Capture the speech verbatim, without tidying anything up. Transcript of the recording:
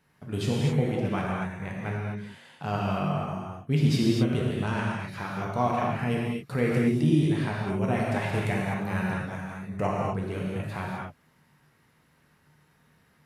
หรือช่วงที่โควิดระบาดเนี่ยมันวิถีชีวิตมันเปลี่ยนไปมากนะครับแล้วก็ทำให้ creativity นะครับหรือว่าแรงใจในการทำงานต่างๆดรอปลงไปเยอะนะครับ